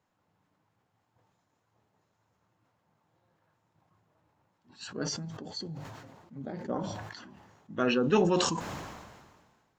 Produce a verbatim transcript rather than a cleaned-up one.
soixante pour cent. D'accord. Bah, j'adore votre